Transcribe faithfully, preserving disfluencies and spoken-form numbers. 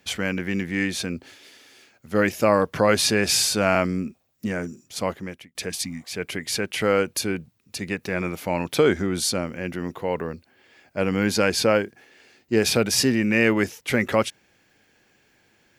this round of interviews and a very thorough process, um, you know, psychometric testing, et cetera, et cetera, to, to get down to the final two, who was um, Andrew McQualter and Adam Yze. So, yeah, so to sit in there with Trent Cotchin,